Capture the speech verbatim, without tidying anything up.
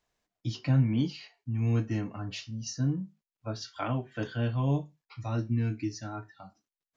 Ich kann mich nur dem anschließen, was Frau Ferrero-Waldner gesagt hat.